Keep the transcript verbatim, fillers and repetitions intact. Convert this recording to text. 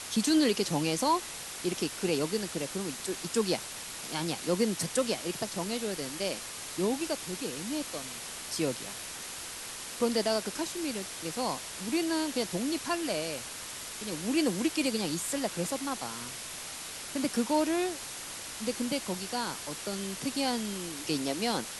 기준을 이렇게 정해서 이렇게 그래 여기는 그래 그러면 이쪽, 이쪽이야 아니야 여기는 저쪽이야 이렇게 딱 정해줘야 되는데 여기가 되게 애매했던 지역이야. 그런데다가 그 카슈미르에서 우리는 그냥 독립할래 그냥 우리는 우리끼리 그냥 있을래 그랬었나 봐. 근데 그거를 근데 근데 거기가 어떤 특이한 게 있냐면